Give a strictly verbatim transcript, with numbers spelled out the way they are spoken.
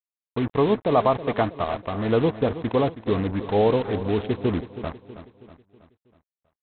Ho introdotto la parte cantata nella doppia articolazione di coro e voce solista.